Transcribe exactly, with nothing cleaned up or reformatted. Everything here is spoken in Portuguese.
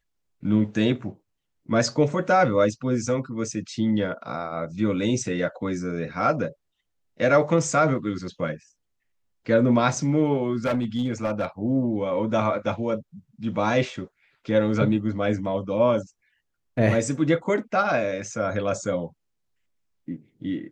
num tempo mais confortável. A exposição que você tinha à violência e à coisa errada era alcançável pelos seus pais, que era no máximo os amiguinhos lá da rua ou da, da rua de baixo, que eram os amigos mais maldosos, mas É, você podia cortar essa relação. E, e